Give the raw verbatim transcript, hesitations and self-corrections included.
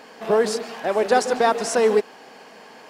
Bruce, and we're just about to see with